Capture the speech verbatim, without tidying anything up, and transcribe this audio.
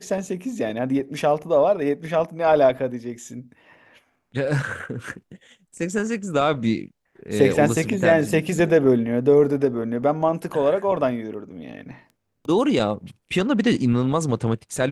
seksen sekiz yani. Hadi yetmiş altı da var da yetmiş altı ne alaka diyeceksin. seksen sekiz daha bir e, olası bir seksen sekiz yani tercih. sekize de bölünüyor, dörde de bölünüyor. Ben mantık olarak oradan yürürdüm yani. Doğru ya. Piyano bir de inanılmaz matematiksel